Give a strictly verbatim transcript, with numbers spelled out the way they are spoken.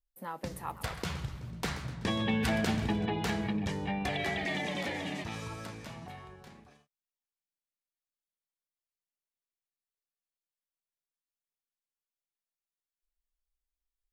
It's now been topped up.